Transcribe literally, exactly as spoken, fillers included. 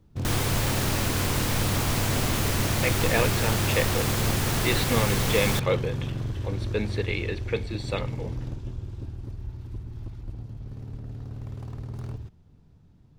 Actor Alexander Chaplin, best known as James Hobart, on Spin City as Prince's son-in-law.